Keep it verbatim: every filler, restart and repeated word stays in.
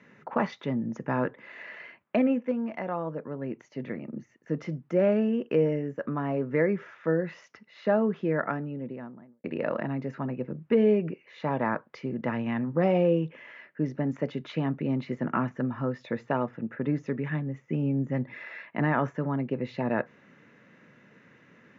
questions about anything at all that relates to dreams. So today is my very first show here on Unity Online Radio, and I just want to give a big shout out to Diane Ray, who's been such a champion. She's an awesome host herself and producer behind the scenes, and and I also want to give a shout out